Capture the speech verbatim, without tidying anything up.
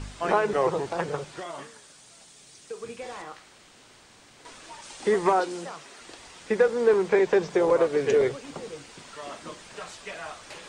I know, I know. But will he get out? He runs. He doesn't even pay attention to whatever he's doing.